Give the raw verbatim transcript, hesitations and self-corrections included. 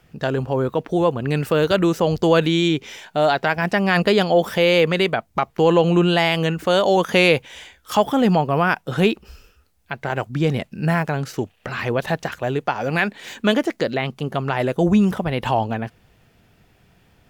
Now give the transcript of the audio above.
จาเรม พาวเวลก็พูดว่าเหมือนเงินเฟ้อก็ดูทรงตัวดีเอ่ออัตราการจ้างงานก็ยังโอเคไม่ได้แบบปรับตัวลงรุนแรงเงินเฟ้อโอเคเขาก็เลยมองกันว่าเฮ้ยอัตราดอกเบี้ยเนี่ยน่ากำลังสู่ปลายวัฏจักรแล้วหรือเปล่าดังนั้นมันก็จะเกิดแรงเก็งกำไรแล้วก็วิ่งเข้าไปในทองกันนะ